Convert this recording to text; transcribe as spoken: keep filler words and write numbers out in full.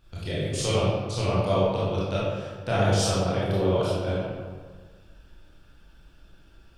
takia niin kuin sodan, sodan kautta, mutta että tämä jossain määrin tulevaisuuteen